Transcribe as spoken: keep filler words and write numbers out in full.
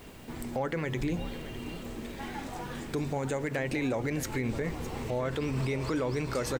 automatically तुम पहुंच जाओगे डायरेक्टली लॉगिन स्क्रीन पे और तुम गेम को लॉगिन कर सकते